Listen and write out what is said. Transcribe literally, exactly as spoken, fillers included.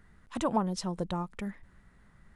I don't want to tell the doctor.